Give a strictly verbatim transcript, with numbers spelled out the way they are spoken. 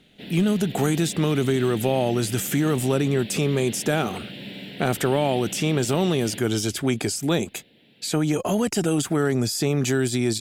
You know, the greatest motivator of all is the fear of letting your teammates down. After all, a team is only as good as its weakest link. So you owe it to those wearing the same jersey as